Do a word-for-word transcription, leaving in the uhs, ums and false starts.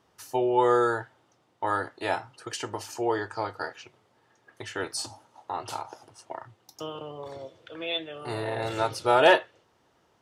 before, or yeah, Twixtor before your color correction. Make sure it's on top before. Oh, Amanda. And that's about it.